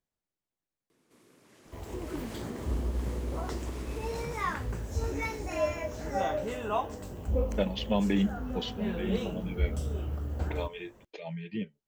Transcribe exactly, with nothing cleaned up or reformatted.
Ben Osman Bey'in Osman Bey'in tamamını ver. Tahmin, tahmin edeyim.